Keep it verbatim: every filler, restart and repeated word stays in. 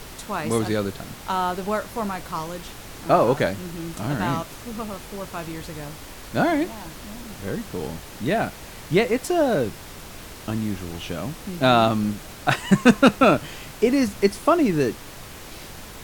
twice. What was I, the other time? Uh, the work for my college. Uh, oh, okay. Mm-hmm, All about right. four or five years ago. All right. Yeah, yeah. Very cool. Yeah. Yeah, it's a unusual show. Mm-hmm. Um, it is. It's funny that